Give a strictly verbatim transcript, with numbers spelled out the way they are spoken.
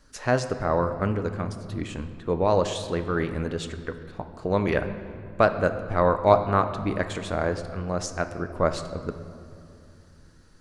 has the power under the Constitution to abolish slavery in the District of Columbia, but that the power ought not to be exercised unless at the request of the